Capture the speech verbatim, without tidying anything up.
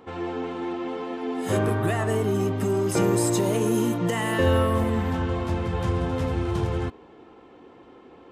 but gravity pulls you straight down.